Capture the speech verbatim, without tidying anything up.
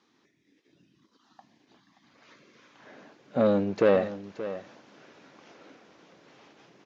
嗯，对，嗯对。